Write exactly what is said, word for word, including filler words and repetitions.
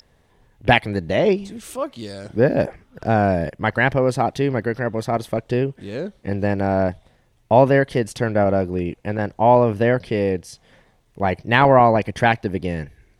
Back in the day. Dude, fuck yeah. Yeah. Uh, my grandpa was hot too. My great-grandpa was hot as fuck too. Yeah. And then uh, all their kids turned out ugly. And then all of their kids, like, now we're all, like, attractive again.